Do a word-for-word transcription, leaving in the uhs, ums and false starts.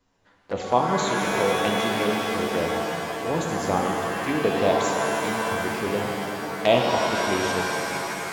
The pharmaceutical engineering program was designed to fill the gaps in curriculum and application.